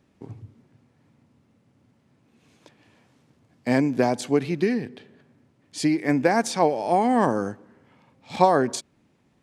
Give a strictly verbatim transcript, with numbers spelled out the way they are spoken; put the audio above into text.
And that's what he did. See, and that's how our hearts